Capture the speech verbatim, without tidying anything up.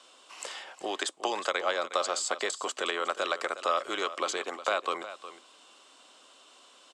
Uutispuntari ajan tasassa keskustelijoina tällä kertaa ylioppilaslehden päätoimittaja